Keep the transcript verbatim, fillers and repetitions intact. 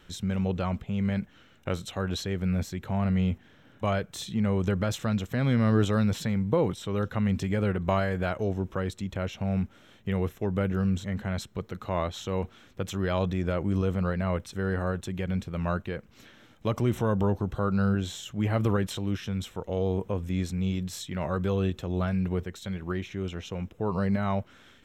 It's minimal down payment, as it's hard to save in this economy. But, you know, their best friends or family members are in the same boat. So they're coming together to buy that overpriced detached home, you know, with four bedrooms and kind of split the cost. So that's a reality that we live in right now. It's very hard to get into the market. Luckily for our broker partners, we have the right solutions for all of these needs. You know, our ability to lend with extended ratios are so important right now.